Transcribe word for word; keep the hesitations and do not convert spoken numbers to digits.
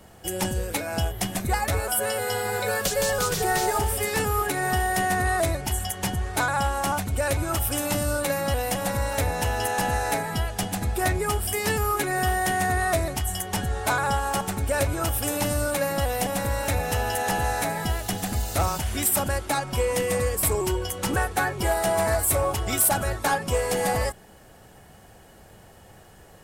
Yeah. Can you see the building? Can you feel it? Ah, can you feel it? Can you feel it? Ah, can you feel it? Ah, it's a metal case, oh, metal case, oh, it's a metal case.